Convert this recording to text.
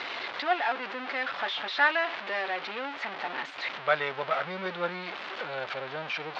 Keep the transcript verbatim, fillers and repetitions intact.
ټول اورېدونکي خوشحاله د راډیو څمڅه ناست وي. بلې و به امیر امیدواري فرجان شروع